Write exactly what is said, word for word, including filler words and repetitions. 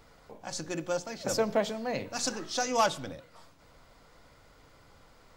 That's a good impersonation. That's an impression of me. That's a good. Shut your eyes for a minute.